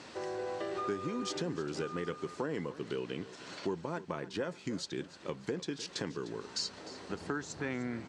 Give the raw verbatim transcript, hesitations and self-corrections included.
The huge timbers that made up the frame of the building were bought by Jeff Husted of Vintage Timber Works. The first thing